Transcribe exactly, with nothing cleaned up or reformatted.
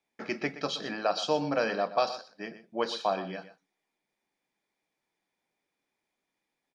Arquitectos en la sombra de la paz de Westfalia.